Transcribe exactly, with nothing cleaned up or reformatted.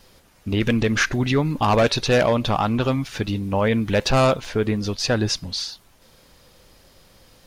Neben dem Studium arbeitete er unter anderem für die "Neuen Blätter für den Sozialismus".